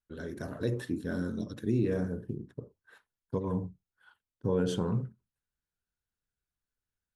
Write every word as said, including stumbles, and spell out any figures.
la guitarra eléctrica, la batería, en fin, todo, todo, todo eso, ¿no?